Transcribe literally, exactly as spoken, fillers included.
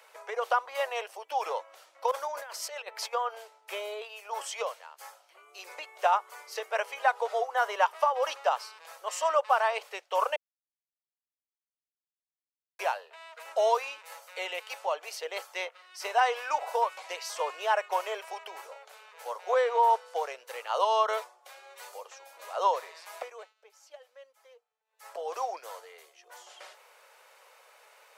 pero también el futuro, con una selección que ilusiona. Invicta se perfila como una de las favoritas, no solo para este torneo. Hoy el equipo albiceleste se da el lujo de soñar con el futuro, por juego, por entrenador, por sus jugadores, pero especialmente por uno de ellos.